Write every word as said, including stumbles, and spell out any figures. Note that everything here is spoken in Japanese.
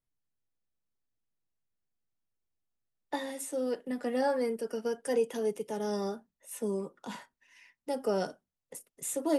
ああ、そう、なんかラーメンとかばっかり食べてたら、そう、あ、なんか、すすごい